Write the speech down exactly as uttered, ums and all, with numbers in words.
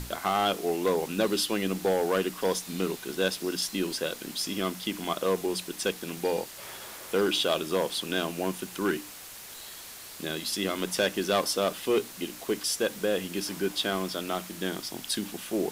the high or low. I'm never swinging the ball right across the middle because that's where the steals happen. You see how I'm keeping my elbows protecting the ball. Third shot is off, so now I'm one for three. Now you see how I'm attacking his outside foot, get a quick step back, he gets a good challenge, I knock it down, so I'm two for four.